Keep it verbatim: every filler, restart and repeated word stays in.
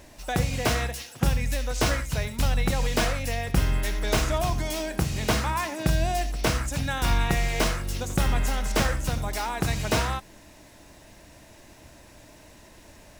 Faded, honey's in the streets, say money, yo, we made it. It feels so good in my hood tonight. The summertime skirts and the guys ain't canal.